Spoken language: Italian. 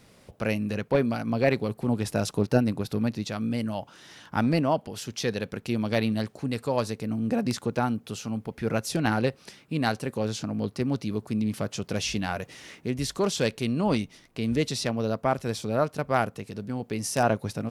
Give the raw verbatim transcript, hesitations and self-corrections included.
prendere. Poi ma- magari qualcuno che sta ascoltando in questo momento dice a me no, a me no, può succedere perché io magari in alcune cose che non gradisco tanto sono un po' più razionale, in altre cose sono molto emotivo e quindi mi faccio trascinare. Il discorso è che noi che invece siamo dalla parte, adesso dall'altra parte, che dobbiamo pensare a questa